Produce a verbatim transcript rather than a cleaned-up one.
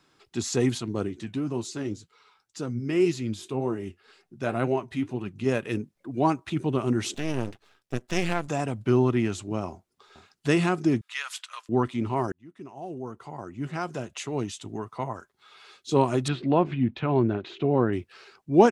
to save somebody, to do those things. It's an amazing story that I want people to get and want people to understand that they have that ability as well. They have the gift of working hard. You can all work hard. You have that choice to work hard. So I just love you telling that story. What